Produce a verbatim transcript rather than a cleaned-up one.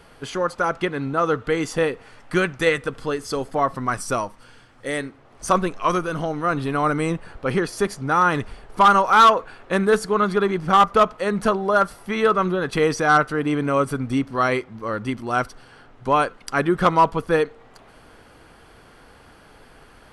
The shortstop getting another base hit. Good day at the plate so far for myself. And something other than home runs, you know what I mean? But here's six nine, final out, and this one is going to be popped up into left field. I'm going to chase after it even though it's in deep right or deep left, but I do come up with it.